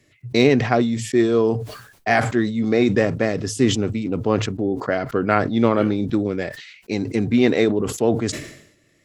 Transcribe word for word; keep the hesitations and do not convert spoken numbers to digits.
and how you feel after you made that bad decision of eating a bunch of bull crap or not, you know what I mean, doing that and, and being able to focus